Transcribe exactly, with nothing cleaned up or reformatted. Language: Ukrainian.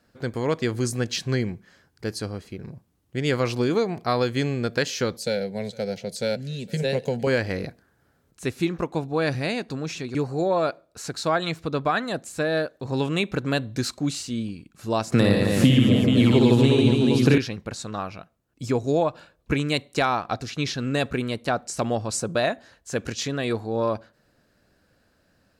Поворот є визначним для цього фільму. Він є важливим, але він не те, що це, можна сказати, що це Ні, фільм це... про ковбоя-гея. Це фільм про ковбоя-гея, тому що його сексуальні вподобання – це головний предмет дискусії, власне, фільму і головний стрижень персонажа. Його прийняття, а точніше не прийняття самого себе – це причина його